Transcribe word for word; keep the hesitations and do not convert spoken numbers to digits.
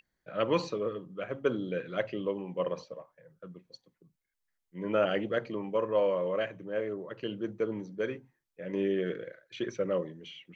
انا بص بحب ال- الاكل اللي هو من بره الصراحه، يعني بحب الفاست فود. ان انا اجيب اكل من بره واريح دماغي، واكل البيت ده بالنسبه لي يعني شيء ثانوي، مش